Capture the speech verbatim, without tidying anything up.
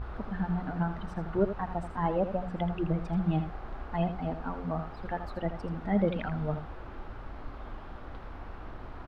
kepahaman orang tersebut atas ayat yang sedang dibacanya, ayat-ayat Allah, surat-surat cinta dari Allah.